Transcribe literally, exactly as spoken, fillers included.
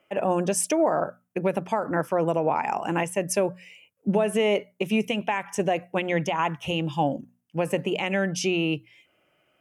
had owned a store with a partner for a little while. And I said, so was it, if you think back to like when your dad came home, was it the energy